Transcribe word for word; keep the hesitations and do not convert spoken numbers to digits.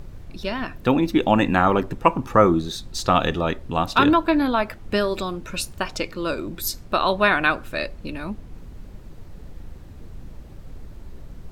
Yeah. Don't we need to be on it now? Like, the proper pros started, like, last year. I'm not going to, like, build on prosthetic lobes, but I'll wear an outfit, you know?